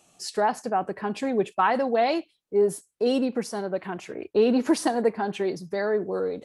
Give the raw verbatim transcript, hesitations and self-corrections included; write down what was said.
stressed about the country, which, by the way, is eighty percent of the country. eighty percent of the country is very worried